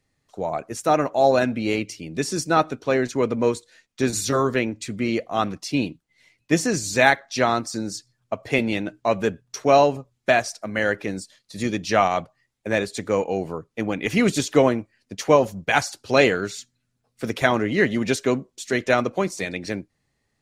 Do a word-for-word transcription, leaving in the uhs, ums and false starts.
squad. It's not an all N B A team. This is not the players who are the most deserving to be on the team. This is Zach Johnson's opinion of the twelve best Americans to do the job, and that is to go over and win. If he was just going the twelve best players for the calendar year, you would just go straight down the point standings and